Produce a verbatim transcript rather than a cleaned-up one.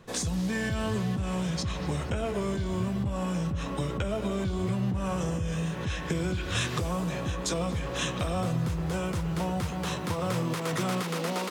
Someday I'll realize wherever you don't mind, wherever you don't mind. Yeah, got me talking, I'm in every moment. Why do I gotta want?